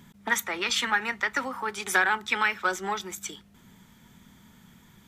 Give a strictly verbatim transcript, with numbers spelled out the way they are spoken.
В настоящий момент это выходит за рамки моих возможностей.